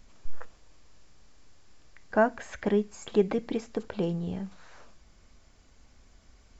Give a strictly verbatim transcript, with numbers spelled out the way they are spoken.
как скрыть следы преступления